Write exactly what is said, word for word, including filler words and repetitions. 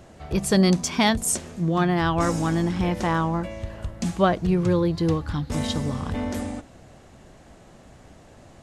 It's an intense one hour, one and a half hour, but you really do accomplish a lot.